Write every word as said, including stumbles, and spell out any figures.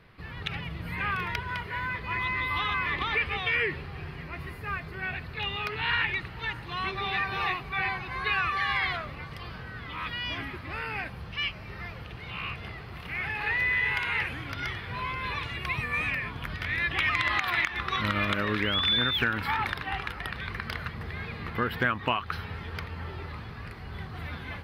There we go. Interference. First down, Bucks.